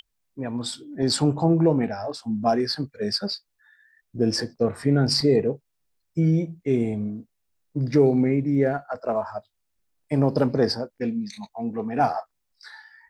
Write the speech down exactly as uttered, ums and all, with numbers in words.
digamos, es un conglomerado, son varias empresas del sector financiero y eh, yo me iría a trabajar en otra empresa del mismo conglomerado.